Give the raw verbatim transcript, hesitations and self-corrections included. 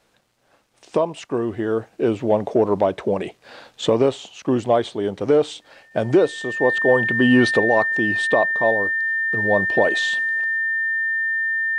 thumb screw here is one quarter by twenty. So this screws nicely into this, and this is what's going to be used to lock the stop collar in one place.